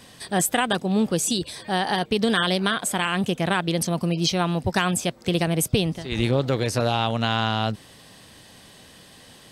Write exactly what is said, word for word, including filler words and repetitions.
eh, strada comunque sì eh, pedonale, ma sarà anche carrabile, insomma, come dicevamo poc'anzi, a telecamere spente. Sì, ricordo che sarà una